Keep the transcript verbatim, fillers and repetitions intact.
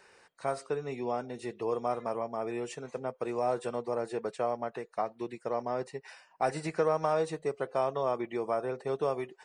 ખાસ કરીને યુવાનને જે ઢોરમાર મારવામાં આવી રહ્યો છે અને તેમના પરિવારજનો દ્વારા જે બચાવવા માટે કાગદોરી કરવામાં આવે છે, આજીજી કરવામાં આવે છે, તે પ્રકારનો આ વિડીયો વાયરલ થયો હતો. આ